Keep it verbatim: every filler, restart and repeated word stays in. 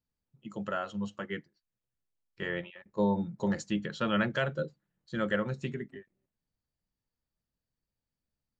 y comprabas unos paquetes que venían con, con stickers. O sea, no eran cartas, sino que era un sticker que,